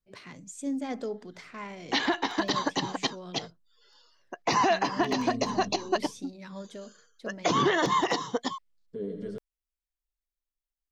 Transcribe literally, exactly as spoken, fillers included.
盘，现在都不太没有听说了，可能因为很流行，然后就就没有。对，就是。